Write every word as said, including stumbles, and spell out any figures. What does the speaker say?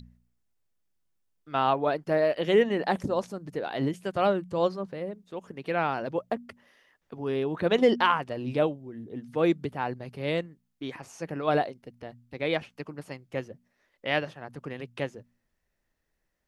ما هو انت غير ان الاكل اصلا بتبقى لسه طالع طازه، فاهم، سخن كده على بقك. و... وكمان القعده، الجو، ال- الفايب بتاع المكان بيحسسك اللي هو لا، انت انت انت جاي عشان تاكل مثلا كذا، قاعد عشان هتاكل هناك كذا.